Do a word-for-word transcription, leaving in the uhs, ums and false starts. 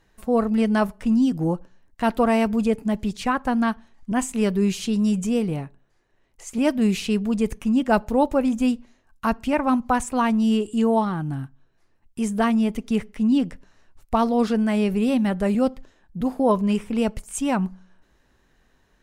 оформлено в книгу, которая будет напечатана на следующей неделе. Следующей будет книга проповедей о первом послании Иоанна. Издание таких книг в положенное время дает духовный хлеб тем,